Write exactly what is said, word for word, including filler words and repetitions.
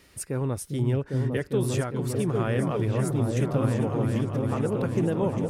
nastínil, jak to s žákovským hájem a vyhlasným učitelem mohlo být, anebo taky nemohlo.